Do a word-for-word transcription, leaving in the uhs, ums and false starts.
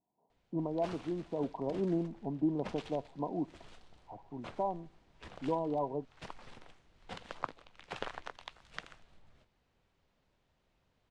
אם היה מבין שהאוקראינים עומדים לצאת לעצמאות. הסולטן לא היה הורג.